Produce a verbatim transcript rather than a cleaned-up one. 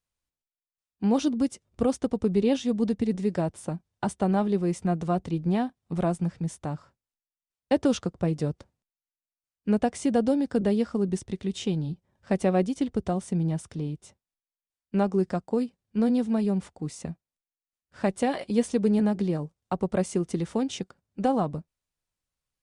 Может быть, просто по побережью буду передвигаться, останавливаясь на два-три дня в разных местах. Это уж как пойдет. На такси до домика доехала без приключений, хотя водитель пытался меня склеить. Наглый какой, но не в моем вкусе. Хотя, если бы не наглел, а попросил телефончик, дала бы.